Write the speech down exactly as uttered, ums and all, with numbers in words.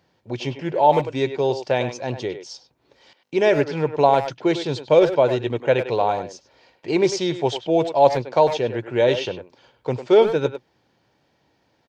which include armored vehicles, tanks, and jets. In a written reply to questions posed by the Democratic Alliance, the M E C for Sports, Arts and Culture and Recreation confirmed that the